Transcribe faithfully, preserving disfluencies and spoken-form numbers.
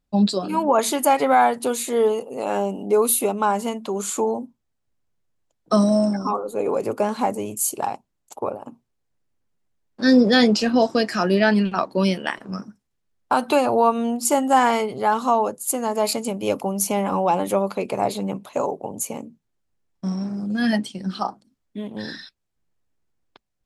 工作呢？因为我是在这边儿就是呃留学嘛，先读书，然哦，后所以我就跟孩子一起来过来。那你那你之后会考虑让你老公也来吗？啊，对，我们现在，然后我现在在申请毕业工签，然后完了之后可以给他申请配偶工签。哦，那还挺好的。嗯嗯。